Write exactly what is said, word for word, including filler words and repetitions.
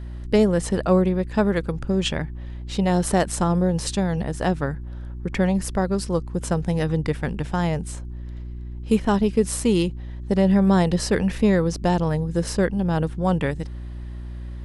Bayless had already recovered her composure. She now sat somber and stern as ever, returning Spargo's look with something of indifferent defiance. He thought he could see that in her mind a certain fear was battling with a certain amount of wonder that